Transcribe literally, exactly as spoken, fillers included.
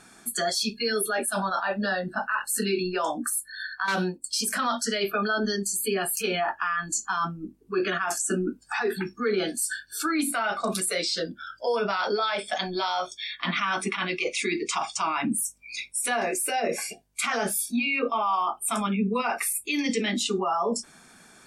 She feels like someone that I've known for absolutely yonks. Um, she's come up today from London to see us here, and um, we're going to have some hopefully brilliant freestyle conversation all about life and love and how to kind of get through the tough times. So, Soph, tell us, you are someone who works in the dementia world.